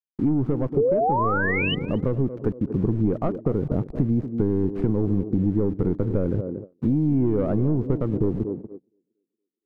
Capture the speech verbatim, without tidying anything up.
И уже вокруг этого образуются какие-то другие акторы, активисты, чиновники, девелоперы и так далее. И они уже как бы